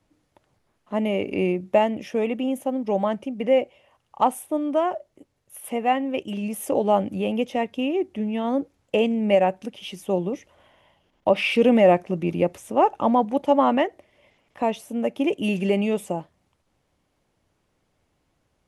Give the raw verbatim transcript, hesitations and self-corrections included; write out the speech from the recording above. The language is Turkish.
Hani e, ben şöyle bir insanım, romantik, bir de aslında seven ve ilgisi olan yengeç erkeği dünyanın en meraklı kişisi olur. Aşırı meraklı bir yapısı var ama bu tamamen karşısındakiyle ilgileniyorsa.